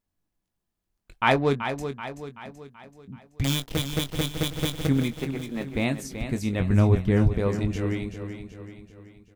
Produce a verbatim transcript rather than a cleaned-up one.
I would, I would, I would, I would, I would, I would be too many tickets in advance because you never know with Gareth Bale's injury.